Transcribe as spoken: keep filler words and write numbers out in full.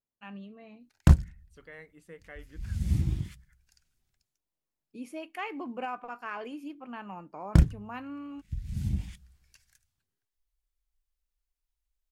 anime. Suka yang isekai gitu. Isekai beberapa kali sih pernah nonton, cuman